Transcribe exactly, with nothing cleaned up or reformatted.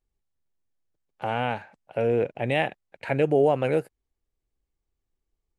อ่าเอออันเนี้ย Thunderbolt อ่ะมันก็